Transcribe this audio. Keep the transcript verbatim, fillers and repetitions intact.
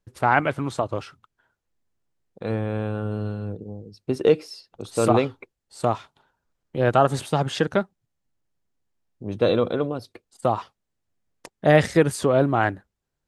في عام ألفين وتسعتاشر. آه... سبيس اكس صح. وستارلينك. صح. يعني تعرف اسم صاحب الشركة؟ مش ده ايلون إيلون ماسك؟ صح. آخر سؤال معانا.